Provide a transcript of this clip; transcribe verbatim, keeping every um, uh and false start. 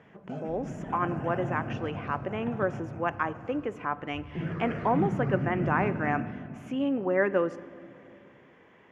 pulse on what is actually happening versus what I think is happening, and almost like a Venn diagram, seeing where those